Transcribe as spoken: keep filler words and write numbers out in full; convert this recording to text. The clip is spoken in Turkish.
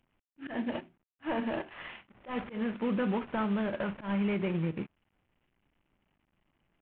İsterseniz burada bostanlı sahile de ineriz.